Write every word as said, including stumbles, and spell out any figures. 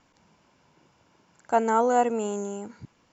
каналы армении